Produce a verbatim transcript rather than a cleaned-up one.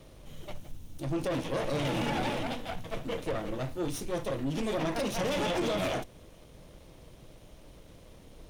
本当なんでしょ。今日はあの落語一席やったら右目が真っ赤にしゃべるって言うじゃないか。